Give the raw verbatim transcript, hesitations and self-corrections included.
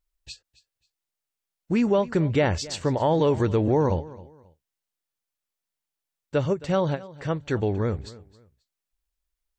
We welcome guests from all over the world. The hotel has comfortable rooms.